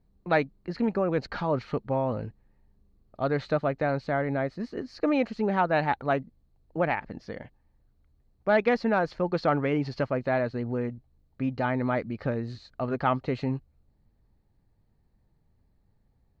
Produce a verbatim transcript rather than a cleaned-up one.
like, it's going to be going against college football and other stuff like that on Saturday nights. It's, it's going to be interesting how that, ha- like, what happens there. But I guess they're not as focused on ratings and stuff like that as they would be Dynamite because of the competition.